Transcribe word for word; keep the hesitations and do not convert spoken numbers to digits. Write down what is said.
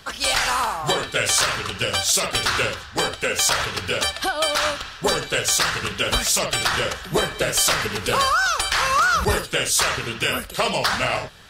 Yeah. Work that sucker to death, sucker to death. Work that sucker to death. Work that sucker to death, sucker to death. Work that sucker to death. Work that sucker to death. Come on now.